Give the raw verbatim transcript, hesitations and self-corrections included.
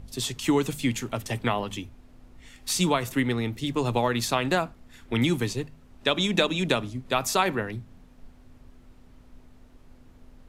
to secure the future of technology. See why three million people have already signed up when you visit w w w dot cybrary